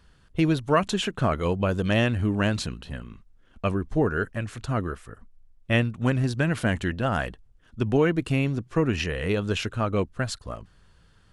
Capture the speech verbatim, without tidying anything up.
He was brought to Chicago by the man who ransomed him, a reporter and photographer, and when his benefactor died, the boy became the protege of the Chicago Press Club.